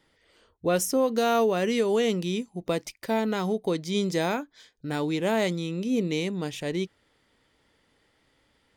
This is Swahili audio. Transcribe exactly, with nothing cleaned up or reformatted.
Wasoga walio wengi hupatikana huko Jinja na wilaya nyingine mashariki